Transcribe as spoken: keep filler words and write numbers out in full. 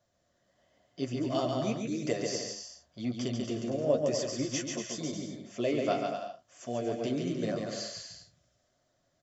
If you are meat eaters, you can devour this rich protein flavor for your daily meals.